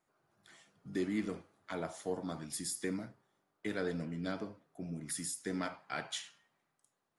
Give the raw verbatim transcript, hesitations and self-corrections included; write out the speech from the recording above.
Debido a la forma del sistema, era denominado como el Sistema H.